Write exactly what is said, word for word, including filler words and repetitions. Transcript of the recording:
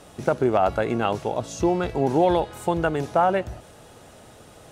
La mobilità privata in auto assume un ruolo fondamentale